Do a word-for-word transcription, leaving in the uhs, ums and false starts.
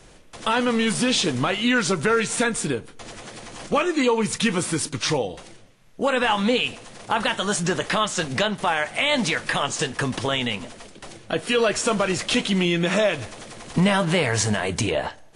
I'm a musician. My ears are very sensitive. Why do they always give us this patrol? What about me? I've got to listen to the constant gunfire and your constant complaining. I feel like somebody's kicking me in the head. Now there's an idea.